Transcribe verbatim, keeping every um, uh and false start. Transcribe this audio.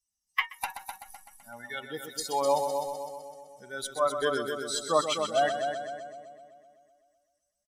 Now we got a different soil that has quite a bit of destruction.